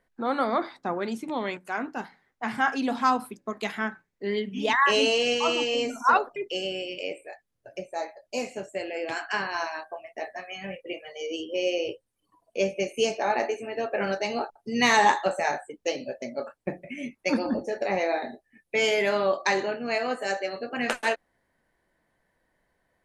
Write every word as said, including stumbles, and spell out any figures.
No, no, está buenísimo, me encanta. Ajá, y los outfits, porque ajá, el viaje, cosas, pero los Eso, outfits, exacto, exacto. Eso se lo iba a comentar también a mi prima. Le dije, este sí, está baratísimo y todo, pero no tengo nada. O sea, sí tengo, tengo, tengo mucho traje de baño. Pero algo nuevo, o sea, tengo que poner algo